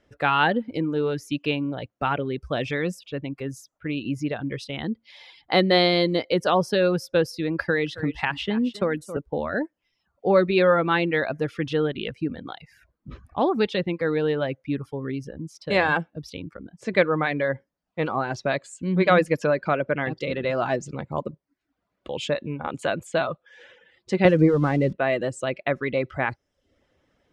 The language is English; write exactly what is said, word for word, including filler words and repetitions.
God in lieu of seeking like bodily pleasures, which I think is pretty easy to understand. And then it's also supposed to encourage, encourage compassion, compassion towards, towards the poor, or be a reminder of the fragility of human life. All of which I think are really like beautiful reasons to yeah. abstain from this. It's a good reminder in all aspects. Mm-hmm. We always get so like caught up in our Absolutely. day-to-day lives and like all the bullshit and nonsense. So to kind of be reminded by this like everyday practice